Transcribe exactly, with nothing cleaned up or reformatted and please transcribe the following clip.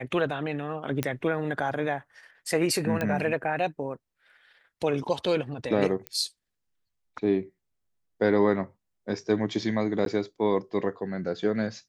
arquitectura también, ¿no? Arquitectura es una carrera, se dice que es una Ujú, carrera cara por, por el costo de los claro, materiales. sí. Pero bueno, este, muchísimas gracias por tus recomendaciones.